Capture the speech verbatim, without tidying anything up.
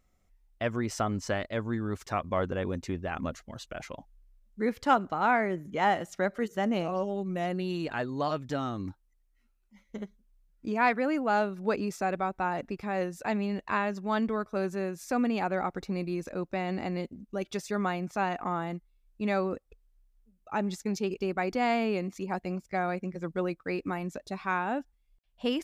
every sunset, every rooftop bar that I went to that much more special. Rooftop bars, yes, representing. So many. I loved them. Yeah, I really love what you said about that because, I mean, as one door closes, so many other opportunities open, and it, like, just your mindset on, you know, I'm just going to take it day by day and see how things go, I think is a really great mindset to have. Hey,